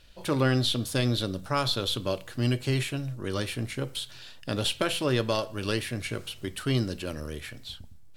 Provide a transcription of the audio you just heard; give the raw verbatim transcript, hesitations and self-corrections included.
to learn some things in the process about communication, relationships, and especially about relationships between the generations.